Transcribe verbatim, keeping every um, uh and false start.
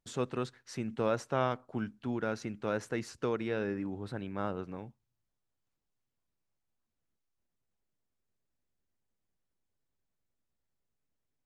nosotros sin toda esta cultura, sin toda esta historia de dibujos animados, ¿no?